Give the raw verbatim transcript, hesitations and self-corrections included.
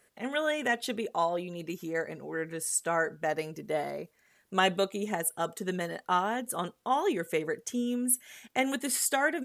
And really, that should be all you need to hear in order to start betting today. MyBookie has up-to-the-minute odds on all your favorite teams, and with the start of